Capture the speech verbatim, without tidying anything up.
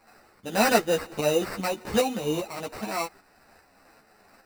The man of this place might kill me on account